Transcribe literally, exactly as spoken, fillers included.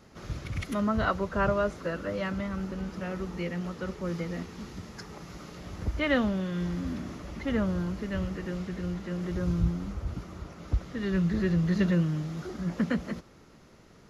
मम्मा का Abu car wash कर रहा है, या मैं हम दोनों थोड़ा रुक दे रहे हैं, मोटर खोल दे रहे हैं। टिडुंग टिडुंग टिडुंग टिडुंग टिडुंग टिडुंग टिडुंग टिडुंग टिडुंग टिडुंग